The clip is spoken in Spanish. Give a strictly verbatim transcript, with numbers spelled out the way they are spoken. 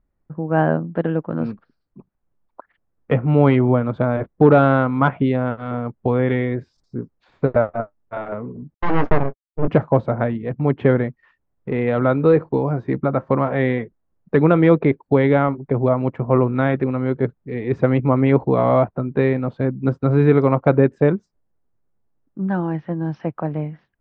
he jugado, pero lo Mm, conozco. Es muy bueno, o sea, es pura magia, poderes, o sea, muchas cosas ahí, es muy chévere. Eh, hablando de juegos así de plataforma, eh, tengo un amigo que juega, que jugaba mucho Hollow Knight, tengo un amigo que eh, ese mismo amigo jugaba bastante, no sé, no, no sé si lo conozcas, Dead Cells. No, ese no sé cuál es.